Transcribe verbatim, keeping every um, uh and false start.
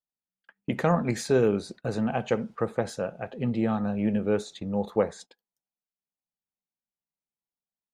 He currently serves as an adjunct professor at Indiana University Northwest.